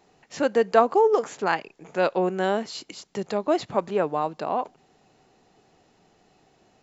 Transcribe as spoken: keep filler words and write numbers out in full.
So the doggo looks like the owner sh the doggo is probably a wild dog